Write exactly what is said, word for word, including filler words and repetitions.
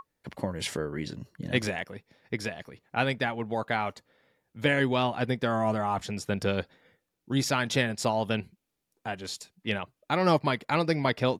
Cup corners for a reason. You know? Exactly. Exactly. I think that would work out very well. I think there are other options than to re-sign Chandon Sullivan. I just, you know, I don't know if Mike, I don't think Mike